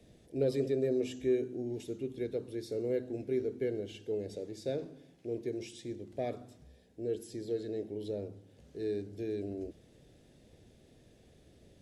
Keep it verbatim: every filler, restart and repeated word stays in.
Nós entendemos que o Estatuto de Direito à Oposição não é cumprido apenas com essa adição, não temos sido parte nas decisões e na inclusão de